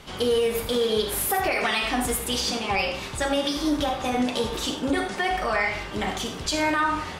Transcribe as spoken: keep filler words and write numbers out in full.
is a sucker when it comes to stationery. So maybe you can get them a cute notebook or, you know, a cute journal.